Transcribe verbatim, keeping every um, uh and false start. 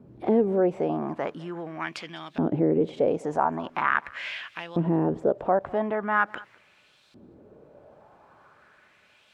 Everything that you will want to know about Heritage Days is on the app. I will have the park vendor map